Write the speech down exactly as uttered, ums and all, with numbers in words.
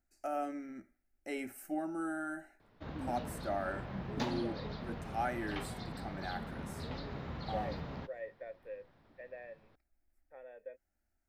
Um, a former pop star who retires to become an actress. Um, right, right, that's it. And then kind of then